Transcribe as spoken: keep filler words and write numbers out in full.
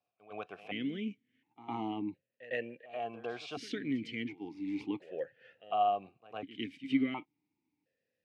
with their family. Um, and and there's just certain intangibles you just look for. Um, like if, if you go out